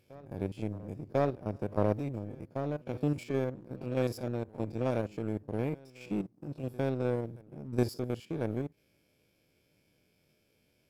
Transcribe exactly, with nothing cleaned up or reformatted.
regim medical, alte paradigme medicale, și atunci noi înseamnă continuarea acelui proiect și, într-un fel, desăvârșirea lui